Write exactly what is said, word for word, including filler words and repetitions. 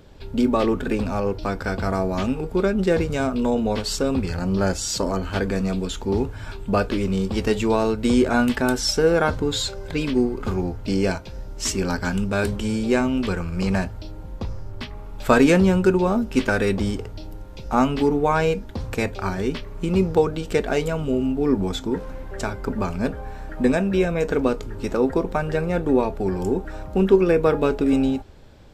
Di Balut Ring Alpaka Karawang, ukuran jarinya nomor sembilan belas. Soal harganya bosku, batu ini kita jual di angka seratus ribu rupiah. Silakan bagi yang berminat. Varian yang kedua kita ready anggur white cat eye. Ini body cat eye-nya mumbul bosku, cakep banget. Dengan diameter batu kita ukur panjangnya dua puluh. Untuk lebar batu ini